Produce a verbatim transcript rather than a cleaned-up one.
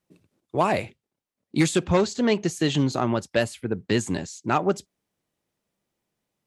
Why? You're supposed to make decisions on what's best for the business, not what's